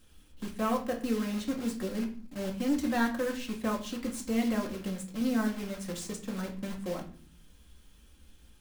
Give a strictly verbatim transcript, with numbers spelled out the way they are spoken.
He felt that the arrangement was good, and with him to back her, she felt she could stand out against any arguments her sister might bring forth.